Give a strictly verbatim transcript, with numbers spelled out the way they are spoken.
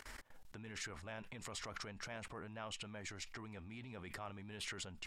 The Ministry of Land, Infrastructure and Transport announced the measures during a meeting of economy ministers on